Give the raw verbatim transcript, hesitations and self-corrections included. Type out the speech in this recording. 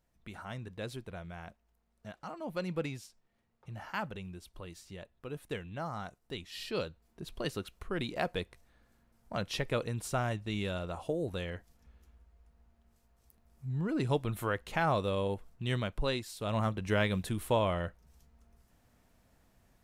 behind the desert that I'm at. And I don't know if anybody's inhabiting this place yet, but if they're not, they should. This place looks pretty epic. I want to check out inside the uh, the hole there. I'm really hoping for a cow, though, near my place so I don't have to drag them too far.